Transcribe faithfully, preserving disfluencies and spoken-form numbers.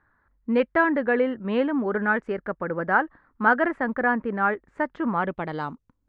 நெட்டாண்டுகளில் மேலும் ஒரு நாள் சேர்க்கப்படுவதால் மகர சங்கராந்தி நாள் சற்று மாறுபடலாம்.